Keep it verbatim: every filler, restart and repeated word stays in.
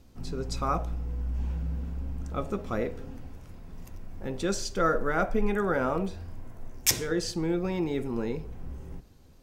to the top of the pipe and just start wrapping it around very smoothly and evenly.